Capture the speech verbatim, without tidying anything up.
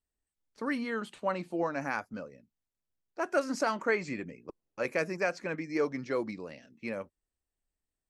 Three years, twenty-four and a half million. That doesn't sound crazy to me. Like, I think that's going to be the Ogunjobi land, you know.